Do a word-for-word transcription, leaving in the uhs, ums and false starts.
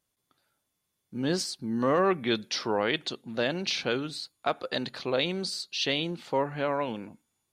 Miss Murgatroyd then shows up and claims Shane for her own.